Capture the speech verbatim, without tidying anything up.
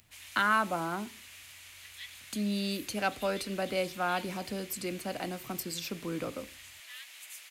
Aber die Therapeutin, bei der ich war, die hatte zu dem Zeit eine französische Bulldogge.